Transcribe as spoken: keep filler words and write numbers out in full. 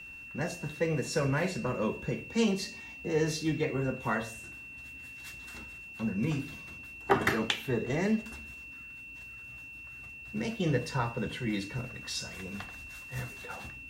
And that's the thing that's so nice about opaque paints, is you get rid of the parts underneath that don't fit in, making the top of the trees kind of exciting. There we go.